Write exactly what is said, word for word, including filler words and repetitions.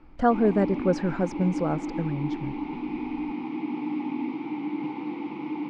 Tell her that it was her husband's last arrangement.